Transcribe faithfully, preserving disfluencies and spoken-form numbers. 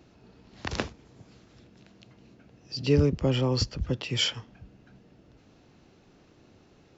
сделай пожалуйста потише